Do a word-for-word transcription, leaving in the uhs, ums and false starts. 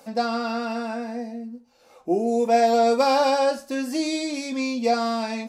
dein. O, wer wirst du sie mir ein?